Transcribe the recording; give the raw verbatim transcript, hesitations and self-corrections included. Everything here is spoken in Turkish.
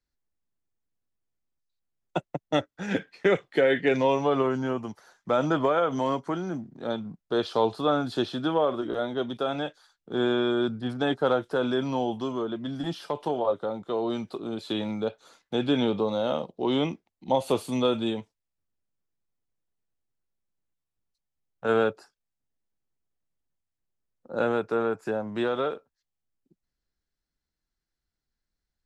Yok kanka, normal oynuyordum. Ben de bayağı Monopoly'nin yani beş altı tane çeşidi vardı kanka. Bir tane e, Disney karakterlerinin olduğu böyle bildiğin şato var kanka oyun t- şeyinde. Ne deniyordu ona ya? Oyun masasında diyeyim. Evet. Evet evet, yani bir ara